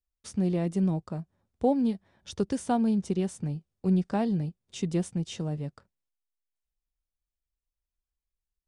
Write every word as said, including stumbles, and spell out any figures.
грустно или одиноко, помни, что ты самый интересный, уникальный, чудесный человек.